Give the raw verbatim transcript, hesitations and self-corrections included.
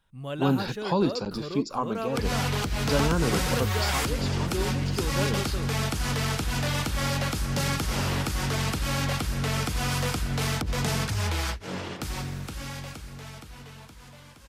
मला When हा shirt Hippolyta defeats खरोखर Armageddon, आवडला. Diana recovers the sadness from the enemy's defeat.